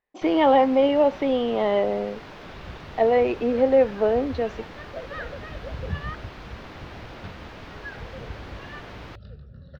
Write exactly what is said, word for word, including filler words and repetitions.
Sim, ela é meio assim, é... ela é irrelevante, assim.